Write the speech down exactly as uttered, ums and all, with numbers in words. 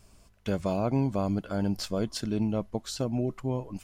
Der Wagen war mit einem Zweizylinder-Boxermotor und